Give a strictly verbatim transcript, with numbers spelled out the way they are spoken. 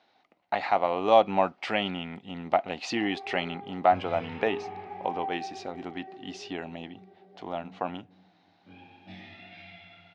I have a lot more training in like serious training in banjo than in bass, although bass is a little bit easier maybe to learn for me.